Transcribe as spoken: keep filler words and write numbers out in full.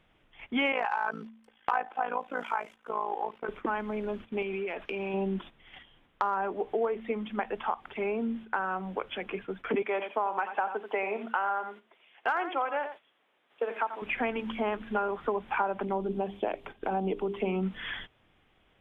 Yeah, um, I played all through high school, also primary and intermediate, and I w- always seemed to make the top teams, um, which I guess was pretty good for my self-esteem. Um, and I enjoyed it. Did a couple of training camps, and I also was part of the Northern Mystics uh, netball team.